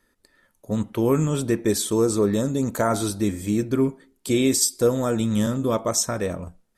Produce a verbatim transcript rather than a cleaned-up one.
Contornos de pessoas olhando em casos de vidro que estão alinhando a passarela.